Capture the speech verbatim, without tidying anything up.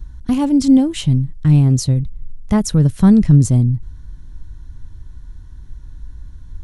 "I haven't a notion," I answered. "That's where the fun comes in."